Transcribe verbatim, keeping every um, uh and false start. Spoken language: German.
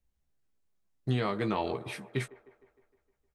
Ja, genau. Ich, ich